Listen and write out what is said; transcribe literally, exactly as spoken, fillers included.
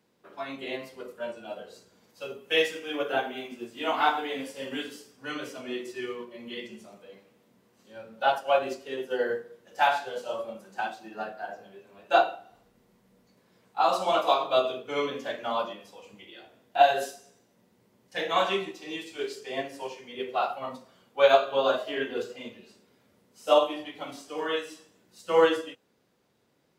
playing games with friends and others. So basically what that means is you don't have to be in the same room as somebody to engage in something. You know, that's why these kids are attached to their cell phones, attached to these iPads and everything like that. I also want to talk about the boom in technology and social media. As technology continues to expand, social media platforms will, will adhere to those changes. Selfies become stories, stories become